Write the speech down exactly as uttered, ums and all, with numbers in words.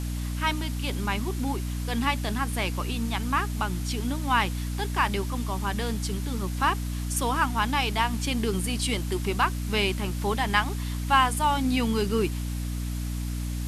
hai mươi kiện máy hút bụi, gần hai tấn hạt dẻ có in nhãn mác bằng chữ nước ngoài, tất cả đều không có hóa đơn chứng từ hợp pháp. Số hàng hóa này đang trên đường di chuyển từ phía Bắc về thành phố Đà Nẵng và do nhiều người gửi